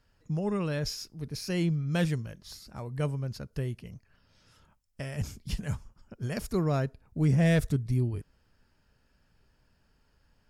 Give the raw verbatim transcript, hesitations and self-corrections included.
more or less with the same measurements our governments are taking. And, you know, left or right, we have to deal with.